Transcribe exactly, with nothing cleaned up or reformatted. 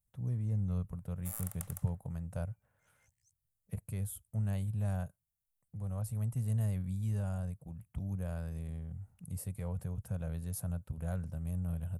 estuve viendo de Puerto Rico y que te puedo comentar es que es una isla, bueno, básicamente llena de vida, de cultura, de... dice que a vos te gusta la belleza natural también, ¿no? De las